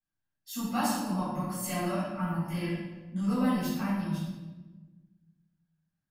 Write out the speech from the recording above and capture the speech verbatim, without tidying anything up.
Su paso como boxeador amateur duró varios años.